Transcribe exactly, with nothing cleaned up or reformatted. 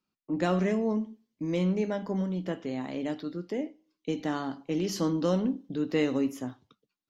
Gaur egun mendi mankomunitatea eratu dute eta Elizondon dute egoitza.